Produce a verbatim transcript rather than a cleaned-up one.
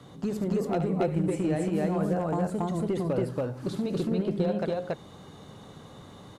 किस में अभी वैकेंसी आई नौ हजार पाँच सौ चौंतीस पर, उसमें किसमें क्या क्या